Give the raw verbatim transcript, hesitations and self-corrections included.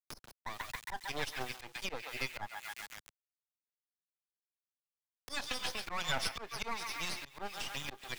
Конечно, не такие, а деревянные. Мне, собственно говоря, что делать, если в рыночной нет точки?